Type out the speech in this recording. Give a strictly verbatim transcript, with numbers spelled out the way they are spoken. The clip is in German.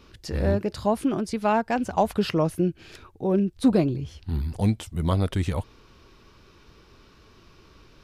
äh, getroffen und sie war ganz aufgeschlossen und zugänglich. Und wir machen natürlich auch